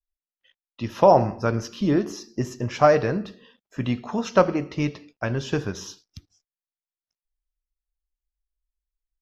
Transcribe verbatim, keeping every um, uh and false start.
Die Form seines Kiels ist entscheidend für die Kursstabilität eines Schiffes.